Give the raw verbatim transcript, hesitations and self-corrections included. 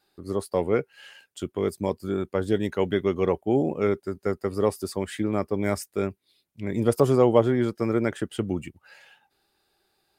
wzrostowy, czy powiedzmy od października ubiegłego roku. Te, te, te wzrosty są silne, natomiast inwestorzy zauważyli, że ten rynek się przebudził.